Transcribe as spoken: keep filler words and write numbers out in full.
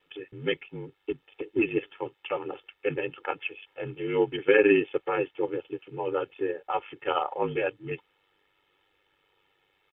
making it the easiest for travelers to enter into countries. And you will be very surprised, obviously, to know that uh, Africa only admits